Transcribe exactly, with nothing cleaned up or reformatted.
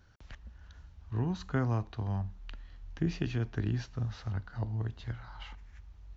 русское лото тысяча триста сороковой тираж